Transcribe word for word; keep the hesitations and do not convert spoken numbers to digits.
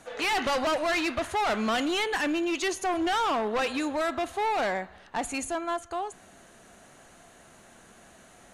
Yeah, but what were you before? Munyon? I mean, you just don't know what you were before. Así son las cosas.